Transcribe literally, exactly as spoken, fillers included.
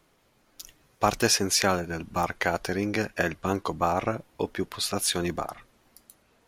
Parte essenziale del bar catering è il banco bar o più postazioni bar.